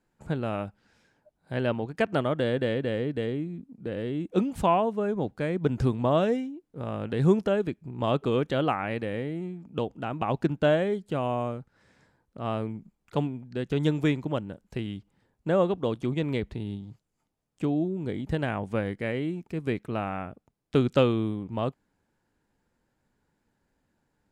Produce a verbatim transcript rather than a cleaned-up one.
hay là hay là một cái cách nào đó để để để để để ứng phó với một cái bình thường mới, uh, để hướng tới việc mở cửa trở lại để đột đảm bảo kinh tế cho uh, công để cho nhân viên của mình. Thì nếu ở góc độ chủ doanh nghiệp thì chú nghĩ thế nào về cái cái việc là từ từ mở?